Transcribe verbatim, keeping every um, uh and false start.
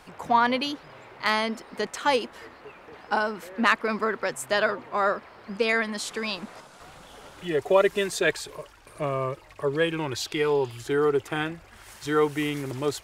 quantity and the type of macroinvertebrates that are, are there in the stream. Yeah, aquatic insects uh, are rated on a scale of zero to ten, zero being the most